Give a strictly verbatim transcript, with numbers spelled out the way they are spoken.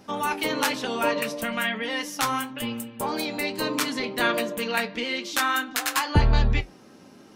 Walking light show, I just turn my wrists on. Only make a music, diamonds big like Big Sean. I like my big